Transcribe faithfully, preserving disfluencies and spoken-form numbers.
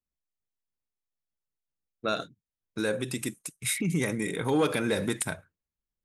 لا، لعبتي كتي. يعني هو كان لعبتها.